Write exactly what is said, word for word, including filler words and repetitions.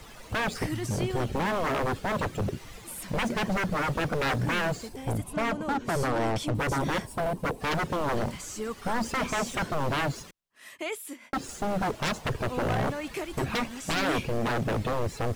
First, take one more responsibility. This episode will talk about mouse and four proper ways about absolutely everything in it. Also has something else. Every single aspect of your life, you have clarity about by doing something.